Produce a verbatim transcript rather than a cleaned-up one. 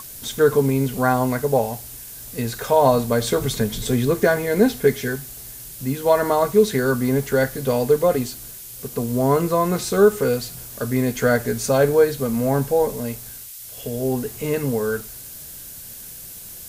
spherical means round like a ball, is caused by surface tension. So you look down here in this picture, these water molecules here are being attracted to all their buddies, but the ones on the surface are being attracted sideways, but more importantly, pulled inward